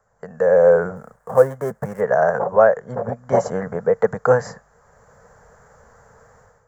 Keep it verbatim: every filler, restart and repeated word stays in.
in the holiday period ah why in weekdays it will be better because